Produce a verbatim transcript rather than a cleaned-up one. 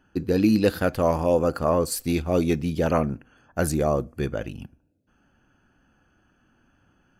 دلیل خطاها و کاستی‌های دیگران از یاد ببریم.